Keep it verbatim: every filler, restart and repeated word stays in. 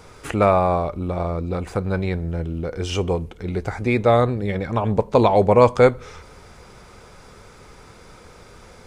للفنانين الجدد اللي تحديدا يعني أنا عم بطلع وبراقب